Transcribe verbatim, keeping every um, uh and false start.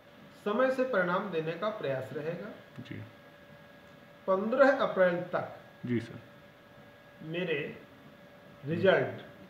समय से परिणाम देने का प्रयास रहेगा जी। पंद्रह अप्रैल तक जी सर मेरे रिजल्ट